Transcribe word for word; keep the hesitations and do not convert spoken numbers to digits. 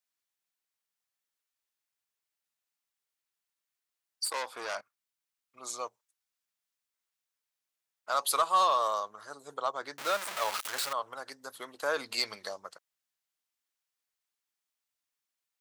صافي يعني. بالظبط. انا بصراحه من الحاجات اللي بحب العبها جدا او الحاجات اللي انا بعملها جدا في اليوم بتاعي الجيمنج عامه.